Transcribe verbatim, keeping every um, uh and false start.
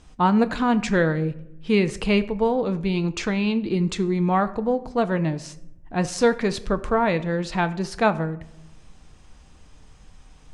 On the contrary, he is capable of being trained into remarkable cleverness, as circus proprietors have discovered.